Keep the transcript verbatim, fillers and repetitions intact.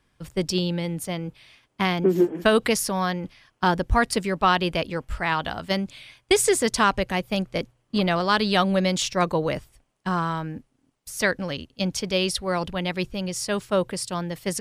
the demons and and mm-hmm. focus on uh, the parts of your body that you're proud of. And this is a topic I think that, you know, a lot of young women struggle with, um, certainly in today's world when everything is so focused on the phys-